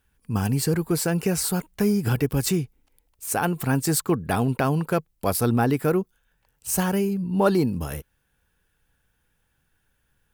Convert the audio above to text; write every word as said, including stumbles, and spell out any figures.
मानिसहरूको सङ्ख्या स्वात्तै घटेपछि San Francisco डाउनटाउनका पसल मालिकहरू साह्रै मलिन भए।